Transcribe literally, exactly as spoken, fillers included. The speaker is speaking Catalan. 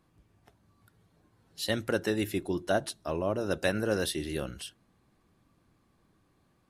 Sempre té dificultats a l'hora de prendre decisions.